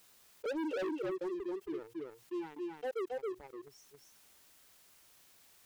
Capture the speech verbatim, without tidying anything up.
Everybody is